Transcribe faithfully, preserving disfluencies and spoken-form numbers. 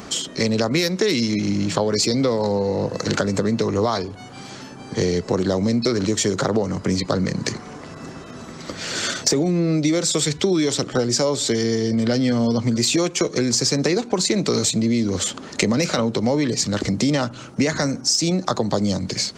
en el ambiente y favoreciendo el calentamiento global eh, por el aumento del dióxido de carbono principalmente. Según diversos estudios realizados en el año dos mil dieciocho, el sesenta y dos por ciento de los individuos que manejan automóviles en la Argentina viajan sin acompañantes.